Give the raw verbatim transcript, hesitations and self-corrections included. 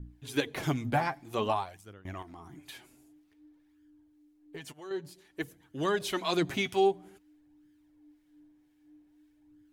that combat the lies that are in our mind. It's words, if words from other people